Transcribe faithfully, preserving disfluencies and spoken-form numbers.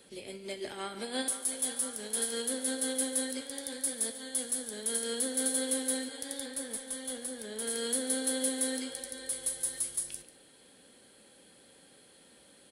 لأن الأعمال